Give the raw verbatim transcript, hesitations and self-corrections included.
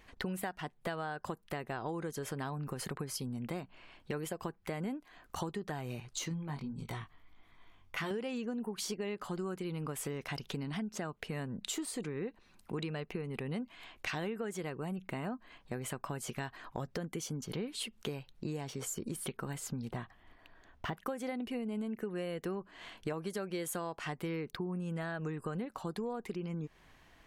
동사 받다와 걷다가 어우러져서 나온 것으로 볼 수 있는데 여기서 걷다는 거두다의 준말입니다. 가을에 익은 곡식을 거두어드리는 것을 가리키는 한자어 표현 추수를 우리말 표현으로는 가을거지라고 하니까요. 여기서 거지가 어떤 뜻인지를 쉽게 이해하실 수 있을 것 같습니다. 밭거지라는 표현에는 그 외에도 여기저기에서 받을 돈이나 물건을 거두어 드리는